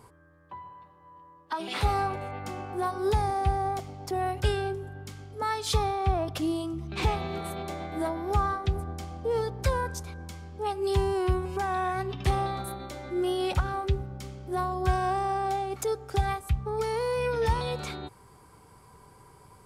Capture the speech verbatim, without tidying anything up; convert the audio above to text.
I have the letter in my shaking hands, the one you touched when you ran past me on the way to class. We're late.